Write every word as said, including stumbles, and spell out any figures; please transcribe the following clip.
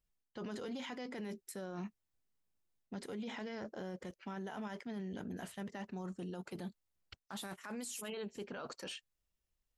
طب ما تقولي حاجة كانت آه، ما تقولي حاجة آه، كانت معلقة معاك من ال... من الأفلام بتاعت مارفل لو كده، عشان أتحمس شوية للفكرة أكتر.